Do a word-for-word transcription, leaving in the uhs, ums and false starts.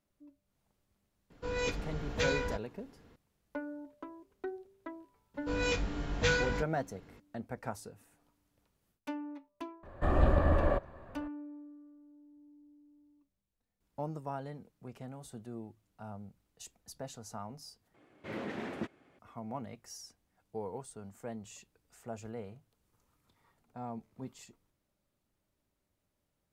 It can be very delicate or dramatic and percussive. On the violin we can also do um, special sounds, harmonics, or also in French flageolet, um, which